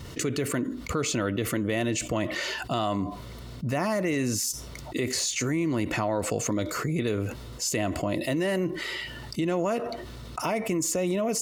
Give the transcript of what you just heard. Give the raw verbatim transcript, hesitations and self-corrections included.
to a different person or a different vantage point. Um, that is extremely powerful from a creative standpoint. And then, you know what? I can say, you know what,